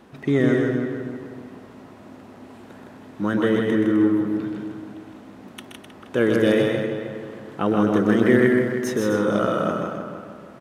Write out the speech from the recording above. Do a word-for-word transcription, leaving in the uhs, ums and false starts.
p m Monday through Thursday. I want the ringer to uh,